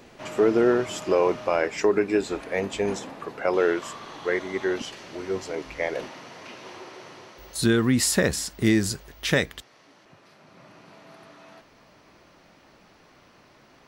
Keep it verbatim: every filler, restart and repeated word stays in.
further slowed by shortages of engines, propellers, radiators, wheels and cannon. The recess is checked.